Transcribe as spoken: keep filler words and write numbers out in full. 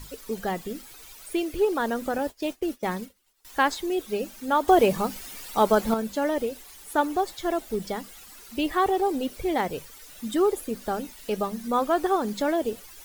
उगादी, सिंधी मानकर चेटी चांद, काश्मीर रे नवरेह, अवध अंचल रे संवत्सर पूजा, बिहारर मिथिला रे जुड़ शीतल एवं मगध अंचल रे